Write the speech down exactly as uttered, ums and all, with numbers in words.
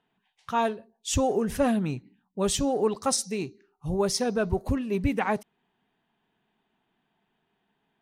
قال سوء الفهم وسوء القصد هو سبب كل بدعة.